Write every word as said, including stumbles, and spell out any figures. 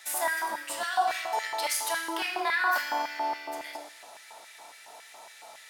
Self-control, just drunk enough.